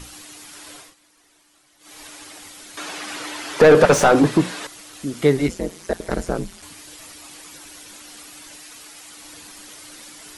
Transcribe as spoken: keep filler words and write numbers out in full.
Ser Tarzán. ¿Qué dice? Ser Tarzán.